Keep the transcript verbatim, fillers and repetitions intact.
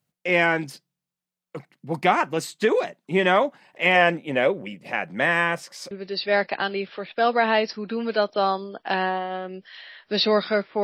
and well, God, let's do it, you know? And, you know, we had masks. We dus werken aan die voorspelbaarheid. Hoe doen we dat dan? Um, we zorgen voor